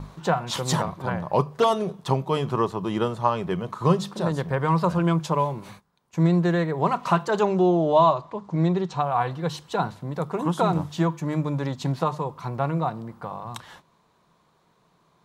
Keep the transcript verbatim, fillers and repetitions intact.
쉽지 않을 쉽지 겁니다. 네. 어떤 정권이 들어서도 이런 상황이 되면 그건 쉽지 않습니다. 이제 배 변호사 네. 설명처럼 주민들에게 워낙 가짜 정보와 또 국민들이 잘 알기가 쉽지 않습니다. 그러니까 그렇습니다. 지역 주민분들이 짐 싸서 간다는 거 아닙니까?